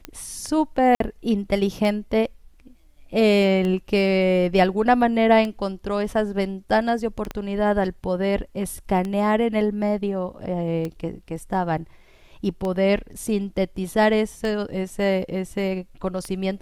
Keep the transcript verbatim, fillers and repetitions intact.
súper inteligente el que de alguna manera encontró esas ventanas de oportunidad al poder escanear en el medio eh, que, que estaban y poder sintetizar ese, ese, ese conocimiento